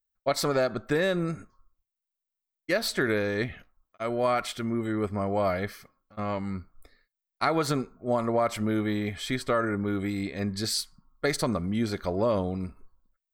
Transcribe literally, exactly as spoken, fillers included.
watched some of that. But then yesterday, I watched a movie with my wife. Um, I wasn't wanting to watch a movie. She started a movie, and just based on the music alone,